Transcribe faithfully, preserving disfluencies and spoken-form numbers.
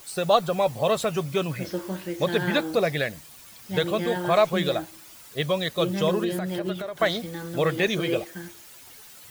सेवा जमा भरोसा योग्य नुहे मते विरक्त लागिलानी देखंतु खराब होई गला एवं एक जरूरी साक्षात्कार पई मोर डेरी होई गला।